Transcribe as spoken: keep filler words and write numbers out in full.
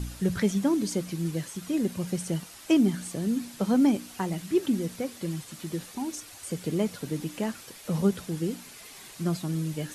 Le président de cette université, le professeur Emerson, remet à la bibliothèque de l'Institut de France cette lettre de Descartes retrouvée dans son université.